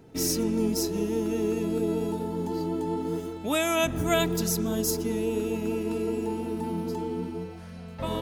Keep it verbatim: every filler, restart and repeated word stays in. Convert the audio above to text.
In these hills, where I practice my skills.